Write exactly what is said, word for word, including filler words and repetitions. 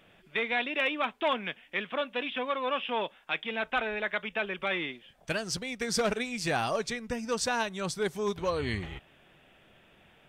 de Galera y Bastón, el fronterizo Gorgoroso, aquí en la tarde de la capital del país. Transmite Zorrilla, ochenta y dos años de fútbol.